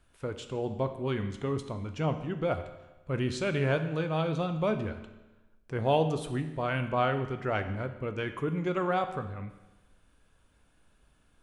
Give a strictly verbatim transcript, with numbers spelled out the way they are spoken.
Fetched old Buck Williams' ghost on the jump, you bet, but he said he hadn't laid eyes on Bud yet. They hauled the sweep by and by with a dragnet, but they couldn't get a rap from him.